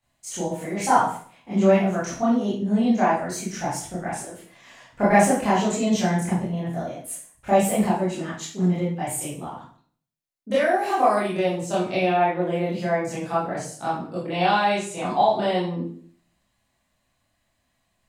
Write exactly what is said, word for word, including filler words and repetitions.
tool for yourself and join over twenty-eight million drivers who trust Progressive. Progressive Casualty Insurance Company and Affiliates. Price and coverage match limited by state law. There have already been some A I-related hearings in Congress. Um, OpenAI, Sam Altman.